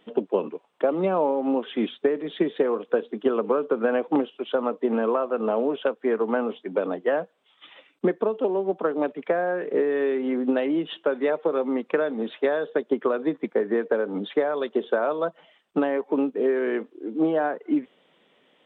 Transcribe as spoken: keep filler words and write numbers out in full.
του πόντου. Καμιά όμως υστέρηση σε εορταστική λαμπρότητα δεν έχουμε στους ανά την Ελλάδα ναούς αφιερωμένους στην Παναγιά. Με πρώτο λόγο πραγματικά ε, οι ναοί στα διάφορα μικρά νησιά, στα κυκλαδίτικα ιδιαίτερα νησιά, αλλά και σε άλλα, να έχουν ε, μια